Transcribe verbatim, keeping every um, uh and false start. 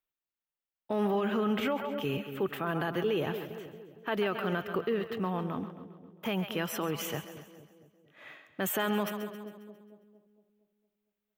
Om vår hund Rocky fortfarande hade levt hade jag kunnat gå ut med honom, tänker jag sorgset. Men sen måste...